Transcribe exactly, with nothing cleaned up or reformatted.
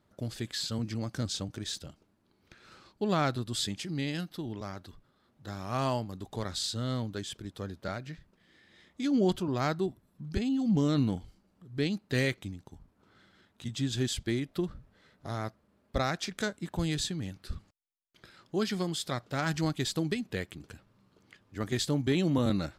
confecção de uma canção cristã. O lado do sentimento, o lado da alma, do coração, da espiritualidade, e um outro lado bem humano, bem técnico, que diz respeito à prática e conhecimento. Hoje vamos tratar de uma questão bem técnica, de uma questão bem humana,